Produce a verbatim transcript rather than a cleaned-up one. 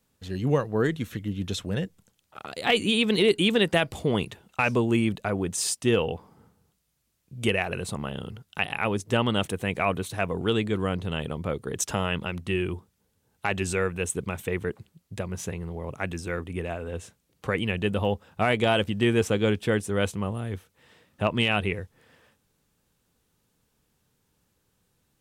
You weren't worried? You figured you'd just win it? I, I even even at that point, I believed I would still get out of this on my own. I, I was dumb enough to think I'll just have a really good run tonight on poker. It's time. I'm due. I deserve this. That's my favorite, dumbest thing in the world. I deserve to get out of this. Pray, you know, did the whole, all right, God, if you do this, I'll go to church the rest of my life. Help me out here.